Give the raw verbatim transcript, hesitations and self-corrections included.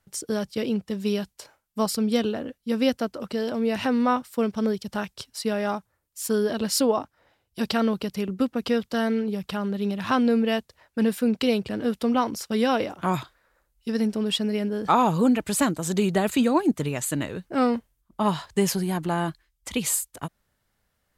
i att jag inte vet vad som gäller. Jag vet att okej, okay, om jag är hemma får en panikattack så gör jag si eller så. Jag kan åka till B U P-akuten, jag kan ringa det här numret. Men hur funkar det egentligen utomlands? Vad gör jag? Ah. Jag vet inte om du känner igen dig. Ja, ah, hundra procent. Alltså, det är ju därför jag inte reser nu. Ja. Ah, det är så jävla trist.